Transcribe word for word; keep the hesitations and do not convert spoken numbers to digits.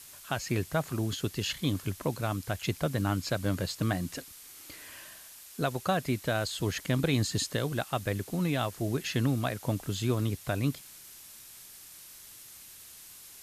ħasil ta' flus u tixħin fil-programm ta' ċittadinanza b'investiment. L-avukati ta' Sur Xkembri insistew li qabel ikunu jafu x'inhuma l-konklużjonijiet tal-inkjesta